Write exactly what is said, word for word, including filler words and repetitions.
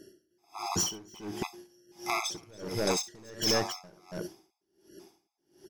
Connect.